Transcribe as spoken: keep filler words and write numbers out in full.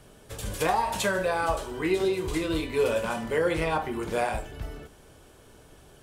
That turned out really, really good. I'm very happy with that.